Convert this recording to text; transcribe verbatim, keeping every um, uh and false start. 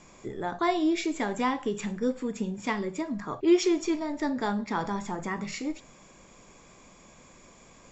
死了，怀疑是小佳给强哥父亲下了降头，于是去乱葬岗找到小佳的尸体。